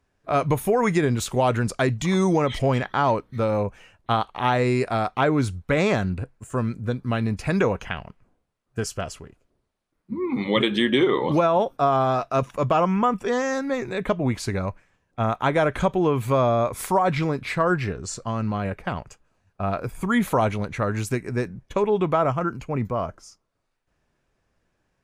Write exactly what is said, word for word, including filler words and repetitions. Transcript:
Uh, before we get into squadrons, I do want to point out, though, uh, I uh, I was banned from the, my Nintendo account this past week. Hmm, what did you do? Well, uh, a, about a month and a couple weeks ago, uh, I got a couple of uh, fraudulent charges on my account. Uh, three fraudulent charges that, that totaled about one hundred twenty bucks.